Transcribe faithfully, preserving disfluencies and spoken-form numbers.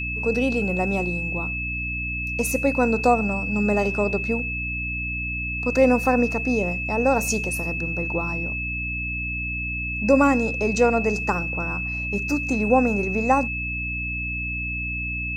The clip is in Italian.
coccodrilli nella mia lingua. E se poi quando torno non me la ricordo più? Potrei non farmi capire e allora sì che sarebbe un bel guaio. Domani è il giorno del Tanquara e tutti gli uomini del villaggio